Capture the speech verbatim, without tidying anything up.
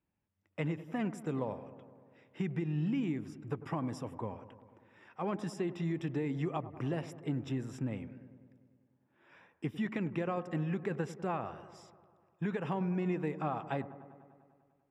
And he thanks the Lord. He believes the promise of God. I want to say to you today, you are blessed in Jesus' name. If you can get out and look at the stars, look at how many they are. I